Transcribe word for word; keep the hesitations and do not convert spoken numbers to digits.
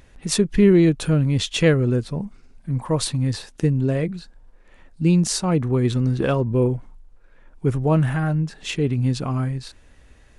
His superior, turning his chair a little and crossing his thin legs, leaned sideways on his elbow, with one hand shading his eyes.